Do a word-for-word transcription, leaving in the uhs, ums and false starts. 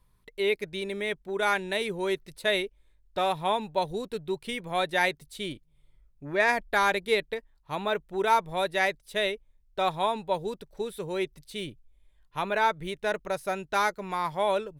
एक दिनमे पूरा नहि होइत छै तऽ हम बहुत दुखी भऽ जाइत छी, उएह टारगेट हमर पूरा भऽ जाइत छै तऽ हम बहुत खुश होइत छी, हमरा भीतर प्रसन्नताक माहौल